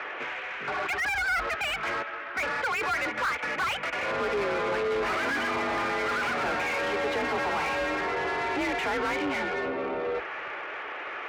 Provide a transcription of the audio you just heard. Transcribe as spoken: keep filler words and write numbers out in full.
My storyboard is cut, right? Would you like to ride? Okay, he's a gentle boy. Here, try riding him.